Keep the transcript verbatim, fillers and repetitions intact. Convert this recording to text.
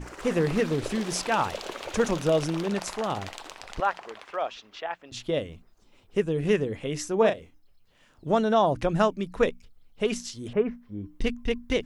Hither, hither, through the sky, turtle doves and linnets fly, blackbird, thrush, and chaffinch gay. Hither, hither, haste away. One and all, come help me quick. Haste ye, haste ye, pick, pick, pick.